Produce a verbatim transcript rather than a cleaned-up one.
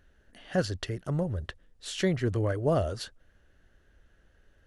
hesitate a moment, stranger though I was.